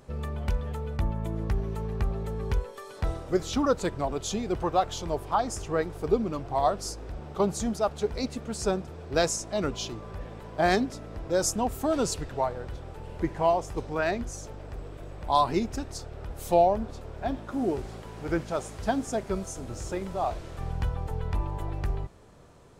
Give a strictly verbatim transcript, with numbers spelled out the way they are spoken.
With Schuler technology, the production of high-strength aluminum parts consumes up to eighty percent less energy. And there's no furnace required, because the blanks are heated, formed and cooled within just ten seconds in the same die.